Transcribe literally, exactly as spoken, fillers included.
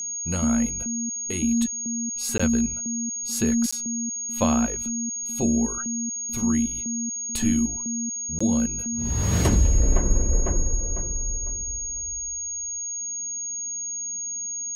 nine, eight, seven, six, five, four, three, two, one.